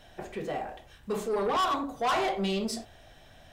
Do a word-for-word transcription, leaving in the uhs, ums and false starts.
after that. Before long, quiet means